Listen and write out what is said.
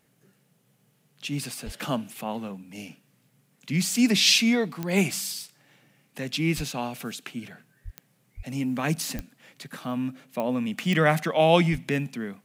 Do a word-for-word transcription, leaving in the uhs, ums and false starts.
Jesus says, come, follow me. Do you see the sheer grace that Jesus offers Peter? And he invites him to come follow me. Peter, after all you've been through,